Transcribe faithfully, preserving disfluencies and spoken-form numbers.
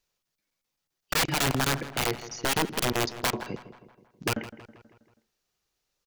He had not a cent in his pocket, but